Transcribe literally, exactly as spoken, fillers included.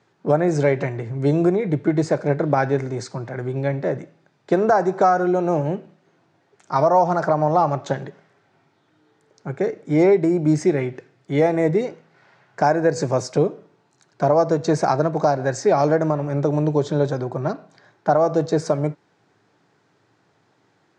One is right అండి. వింగ్ని deputy secretary బాధ్యతలు తీసుకుంటాడు. వింగ్ అంటే అది. కింద అధికారులను అవరోహణ క్రమంలో అమర్చండి. Okay, ADBC right. ఏ అనేది కార్యదర్శి ఫస్ట్, తర్వాత వచ్చేసి అదనపు కార్యదర్శి, ఆల్రెడీ మనం ఇంతకుముందు క్వశ్చన్లో చదువుకున్నాం. తర్వాత వచ్చేసి సంయుక్త